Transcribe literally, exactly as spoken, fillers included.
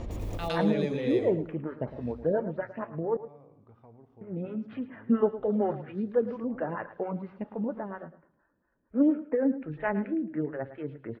Além que nos acomodamos, acabou mente locomovida do lugar onde se acomodara. No entanto, já li biografias de pessoas